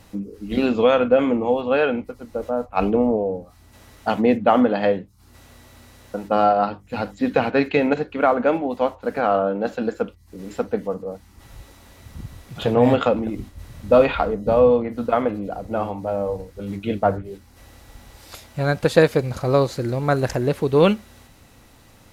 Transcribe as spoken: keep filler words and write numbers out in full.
الجيل الصغير ده من هو صغير ان انت تبدا بقى تعلمه اهميه دعم الاهالي. فانت هت- هتسيب هتركن الناس الكبيره على جنب وتقعد تركز على الناس اللي لسه بت... لسه بتكبر دلوقتي، عشان هم تمام. يخ... يبداوا يح... يبداوا يدوا دعم لابنائهم بقى والجيل بعد جيل. يعني انت شايف ان خلاص اللي هم اللي خلفوا دول